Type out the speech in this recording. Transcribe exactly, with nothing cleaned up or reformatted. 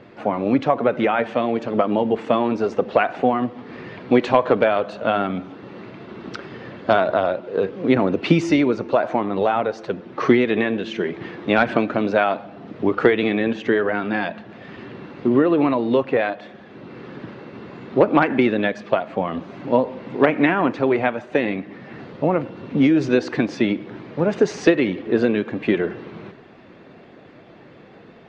When we talk about the iPhone, we talk about mobile phones as the platform. We talk about, um, uh, uh, you know, the P C was a platform that allowed us to create an industry. The iPhone comes out, we're creating an industry around that. We really want to look at what might be the next platform. Well, right now, until we have a thing, I want to use this conceit. What if the city is a new computer?